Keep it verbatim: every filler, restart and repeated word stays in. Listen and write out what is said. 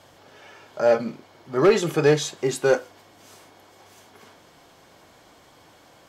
Um, the reason for this is that